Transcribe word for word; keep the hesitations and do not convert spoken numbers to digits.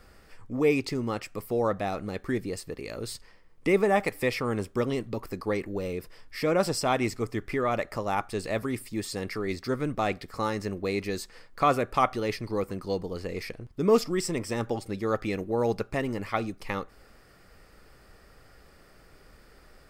way too much before about in my previous videos. David Hackett Fischer, in his brilliant book The Great Wave, showed how societies go through periodic collapses every few centuries, driven by declines in wages caused by population growth and globalization. The most recent examples in the European world, depending on how you count,